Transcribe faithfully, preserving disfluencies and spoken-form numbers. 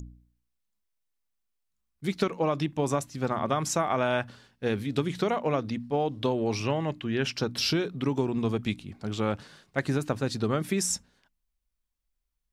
Victor Oladipo za Stevena Adamsa, ale do Victora Oladipo dołożono tu jeszcze trzy drugorundowe piki. Także taki zestaw leci do Memphis.